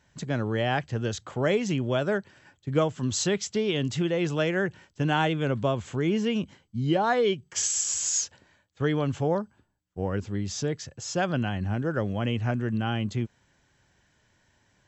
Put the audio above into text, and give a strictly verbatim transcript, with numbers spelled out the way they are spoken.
to going to react to this crazy weather to go from sixty and two days later to not even above freezing. Yikes. three one four, four three six, seven nine zero zero or one eight hundred nine two.